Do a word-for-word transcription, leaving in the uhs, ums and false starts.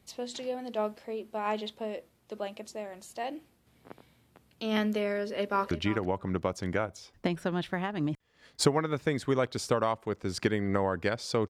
It's supposed to go in the dog crate, but I just put the blankets there instead. And there's a box. Sajida, welcome to Butts and Guts. Thanks so much for having me. So one of the things we like to start off with is getting to know our guests. So